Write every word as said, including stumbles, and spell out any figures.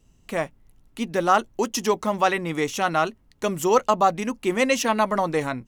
ਹੈ ਕਿ ਦਲਾਲ ਉੱਚ ਜੋਖ਼ਮ ਵਾਲੇ ਨਿਵੇਸ਼ਾਂ ਨਾਲ ਕਮਜ਼ੋਰ ਆਬਾਦੀ ਨੂੰ ਕਿਵੇਂ ਨਿਸ਼ਾਨਾ ਬਣਾਉਂਦੇ ਹਨ।